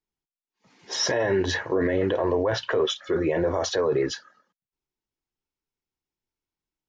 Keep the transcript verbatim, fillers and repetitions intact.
"Sands" remained on the west coast through the end of hostilities.